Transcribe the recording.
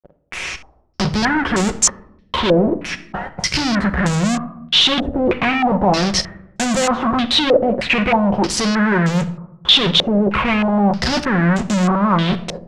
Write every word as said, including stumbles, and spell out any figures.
The blanket, cloth, counterpane should be on the bed, and there should be two extra blankets in the room, should you require more covering in the night.